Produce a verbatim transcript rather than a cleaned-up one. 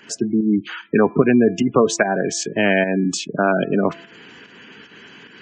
to be, you know, put in the depot status and, uh, you know,